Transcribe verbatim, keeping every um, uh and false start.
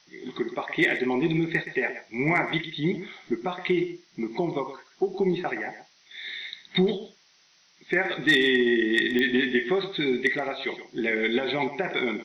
que le parquet a demandé de me faire taire. Moi, victime, le parquet me convoque au commissariat pour faire des, des, des fausses déclarations. L'agent tape un